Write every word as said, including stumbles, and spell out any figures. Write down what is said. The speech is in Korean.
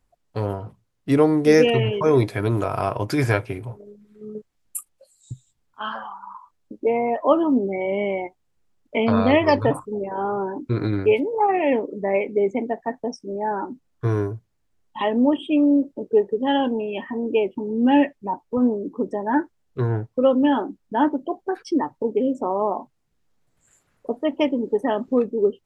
어, 이런 게 좀 이게, 허용이 되는가? 어떻게 생각해, 이거? 음, 아, 이게 어렵네. 아, 옛날 그런가? 같았으면, 응, 응, 옛날 내, 내 생각 같았으면, 응, 잘못인, 그, 그 사람이 한 게 정말 나쁜 거잖아? 응, 그러면 나도 똑같이 나쁘게 해서 어떻게든 그 사람 보여주고